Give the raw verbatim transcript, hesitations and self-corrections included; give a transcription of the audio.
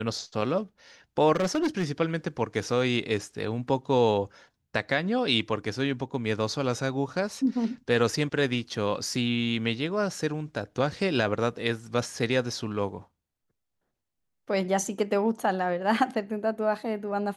uno solo, por razones principalmente porque soy este un poco tacaño y porque soy un poco miedoso a las agujas, pero siempre he dicho, si me llego a hacer un tatuaje, la verdad es va- sería de su logo. Pues ya sí que te gusta, la verdad, hacerte un tatuaje de tu banda